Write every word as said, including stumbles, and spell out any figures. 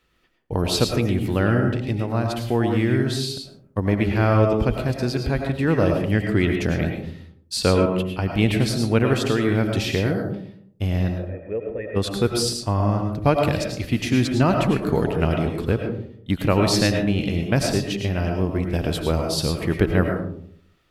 or something you've learned in the last four years, or maybe how the podcast has impacted your life and your creative journey. So I'd be interested in whatever story you have to share, and we'll play those clips on the podcast. If you choose not to record an audio clip, you can always send me a message and I will read that as well. So if you're a bit nervous,